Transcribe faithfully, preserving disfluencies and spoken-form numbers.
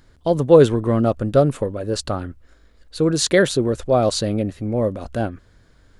All the boys were grown up and done for by this time, so it is scarcely worthwhile saying anything more about them.